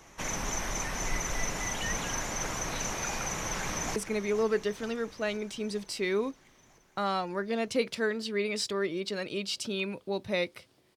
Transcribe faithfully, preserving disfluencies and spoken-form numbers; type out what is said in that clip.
It's going to be a little bit differently. We're playing in teams of two. Um, we're going to take turns reading a story each, and then each team will pick